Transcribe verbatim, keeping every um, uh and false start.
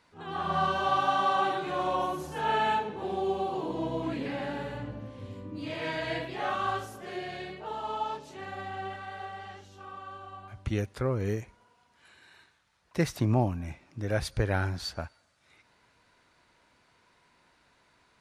Pietro è testimone della speranza.